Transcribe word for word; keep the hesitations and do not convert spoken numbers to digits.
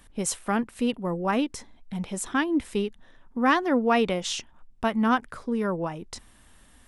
His front feet were white, and his hind feet rather whitish, but not clear white.